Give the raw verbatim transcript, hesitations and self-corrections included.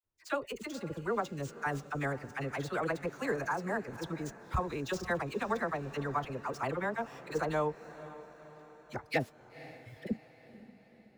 So it's interesting because we're watching this as Americans, and I just I would like to make clear that as Americans, this movie is probably just as terrifying, if not more terrifying than you're watching it outside of America, because I know, yeah, yes.